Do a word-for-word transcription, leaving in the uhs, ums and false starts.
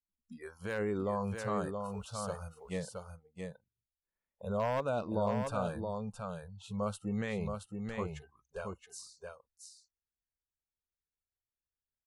be a very long a very time, long time before she saw him again. And all that and long all time, that long time, she must remain, she must remain tortured with doubts. Tortured with doubts.